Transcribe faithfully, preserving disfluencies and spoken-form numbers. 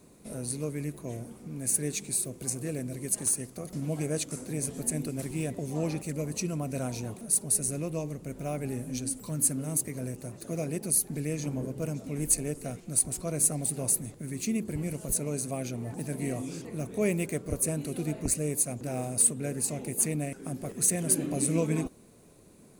Zelo veliko nesreč, ki so prizadele energetski sektor. Mogli več kot trideset procentov energije uvožiti, ki je bila večinoma dražja. Smo se zelo dobro pripravili že s koncem lanskega leta. Tako da letos beležimo v prvem polovici leta, da smo skoraj samozadostni. V večini primerov pa celo izvažamo energijo. Lahko je nekaj procentov tudi posledica, da so bile visoke cene, ampak vseeno smo pa zelo veliko.